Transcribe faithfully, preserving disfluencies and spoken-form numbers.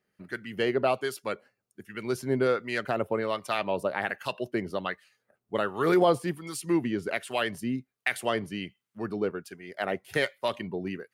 could be vague about this, but if you've been listening to me on Kind of Funny a long time, I was like, I had a couple things. I'm like, what I really want to see from this movie is X, Y, and Z. X, Y, and Z were delivered to me, and I can't fucking believe it.